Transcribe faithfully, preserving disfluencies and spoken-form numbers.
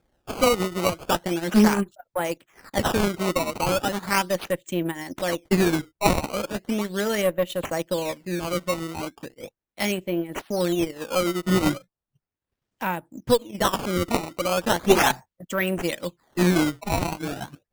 still just get stuck in their tracks. Mm-hmm. Like, as soon as you go, I'll, I'll have this fifteen minutes. Like, uh, it can be really a vicious cycle of not even, like, anything is for you. Mm-hmm. Uh, put me off in the top, but I yeah. It drains you. Mm-hmm. Um,